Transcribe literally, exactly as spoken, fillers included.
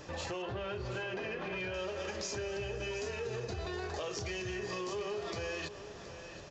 Çok özledim yarim seni, az gelin